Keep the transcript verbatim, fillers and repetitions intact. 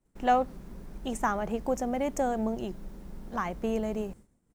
แล้วอีกสามอาทิตย์กูจะไม่ได้เจอมึงอีกหลายปีเลยดิ